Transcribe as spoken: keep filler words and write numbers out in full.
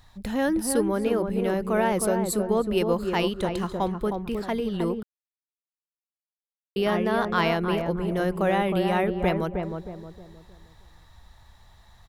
অধ্যয়ন সুমনে অভিনয় কৰা এজন যুৱ ব্যৱসায়ী তথা সম্পত্তিশালী লোক আৰিয়ানা আয়ামে অভিনয় কৰা ৰিয়াৰ প্ৰেমত